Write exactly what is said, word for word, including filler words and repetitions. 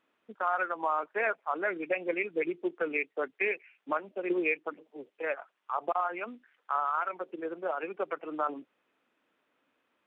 காரணமாக பல இடங்களில் வெடிப்புகள் ஏற்பட்டு மண் சரிவு ஏற்படக்கூடிய அபாயம் ஆரம்பத்திலிருந்து அறிவிக்கப்பட்டிருந்தாலும்